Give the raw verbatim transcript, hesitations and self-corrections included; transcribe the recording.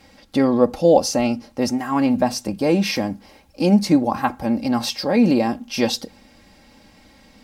do a report saying there's now an investigation into what happened in Australia just